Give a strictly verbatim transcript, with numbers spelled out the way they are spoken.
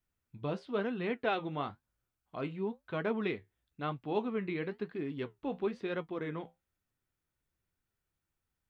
Bus வர late ஆகுமா? ஐயோ கடவுளே, நான் போக வேண்டிய இடத்துக்கு எப்போ போய் சேர போறேனோ?